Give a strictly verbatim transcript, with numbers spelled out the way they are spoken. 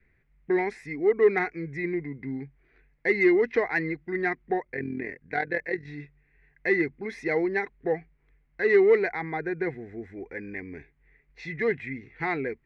kplɔ̃ si woɖona ŋdi nuɖuɖu eye wotsɔ anyikplu nyakpɔ ene da ɖe edzi eye kplu siawo nyakpɔ eye wole amadede vovovo ene me. Tsi dzodzoe hã le